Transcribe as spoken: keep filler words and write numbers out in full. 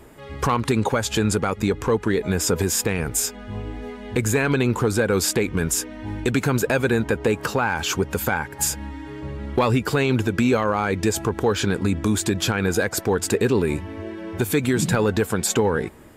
prompting questions about the appropriateness of his stance. Examining Crosetto's statements, it becomes evident that they clash with the facts. While he claimed the B R I disproportionately boosted China's exports to Italy, the figures tell a different story.